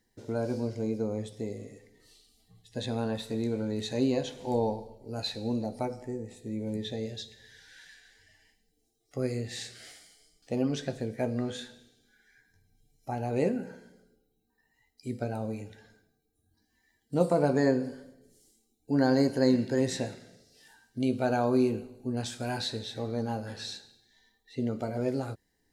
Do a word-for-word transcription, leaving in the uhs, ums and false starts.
Hemos leído este, esta semana este libro de Isaías, o la segunda parte de este libro de Isaías. Pues tenemos que acercarnos para ver y para oír. No para ver una letra impresa, ni para oír unas frases ordenadas, sino para ver la